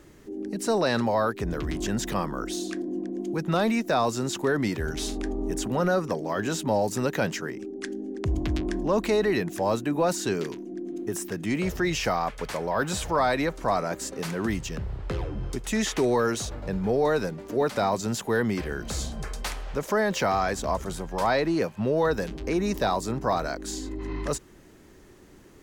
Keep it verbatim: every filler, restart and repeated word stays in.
It's a landmark in the region's commerce. With ninety thousand square meters, it's one of the largest malls in the country. Located in Foz do Iguaçu, it's the duty-free shop with the largest variety of products in the region. With two stores and more than four thousand square meters. The franchise offers a variety of more than eighty thousand products.